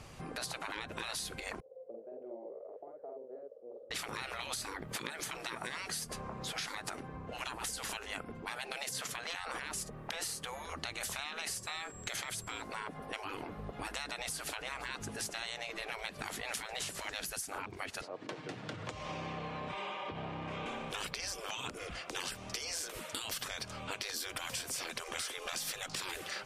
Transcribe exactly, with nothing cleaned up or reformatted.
das Temperament alles zu geben. Und wenn du Erfolg haben willst, musst du dich von allem lossagen. Vor allem von der Angst zu scheitern oder was zu verlieren. Weil wenn du nichts zu verlieren hast, bist du der gefährlichste Geschäftspartner im Raum. Weil der, der nichts zu verlieren hat, ist derjenige, den du mit auf jeden Fall nicht vor dir sitzen haben möchtest. Nach diesen Worten, nach diesem Auftritt hat die Süddeutsche Zeitung geschrieben, dass Philipp Plein